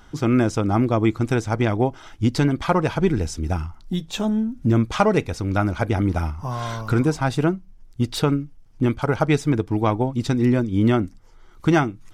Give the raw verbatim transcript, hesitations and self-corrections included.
선언해서 남과 북이 컨트롤에서 합의하고 이천 년 팔월에 합의를 했습니다. 이천 년 팔월에 개성공단을 합의합니다. 아. 그런데 사실은 이천 년 팔월 합의했음에도 불구하고 이천일 년, 이 년 그냥